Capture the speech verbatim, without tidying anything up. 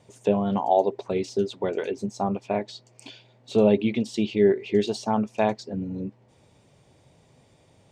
fill in all the places where there isn't sound effects. So like you can see here, here's the sound effects, and then